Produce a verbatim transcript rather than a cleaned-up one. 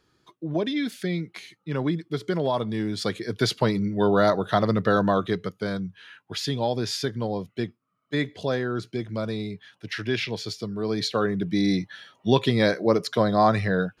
What do you think, you know, we, there's been a lot of news, like at this point where we're at, we're kind of in a bear market, but then we're seeing all this signal of big, big players, big money, the traditional system really starting to be looking at what it's going on here.